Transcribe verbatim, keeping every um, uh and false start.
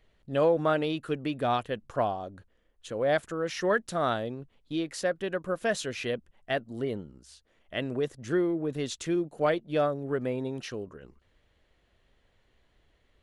No money could be got at Prague, so after a short time he accepted a professorship at Linz, and withdrew with his two quite young remaining children.